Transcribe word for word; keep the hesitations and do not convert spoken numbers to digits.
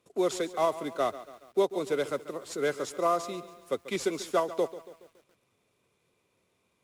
oor Suid-Afrika, ook ons registrasie, verkiesingsveldtog